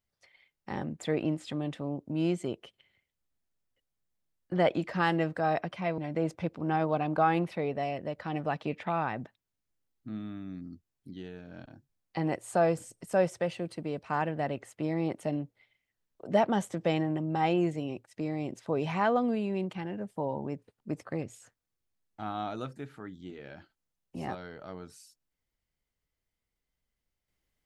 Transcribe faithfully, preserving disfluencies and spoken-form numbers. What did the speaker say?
um, through instrumental music, that you kind of go, okay, well, you know, these people know what I'm going through. They're, they're kind of like your tribe. Mm, yeah. And it's so, so special to be a part of that experience. And that must have been an amazing experience for you. How long were you in Canada for with, with Chris? Uh, I lived there for a year. Yeah. So I was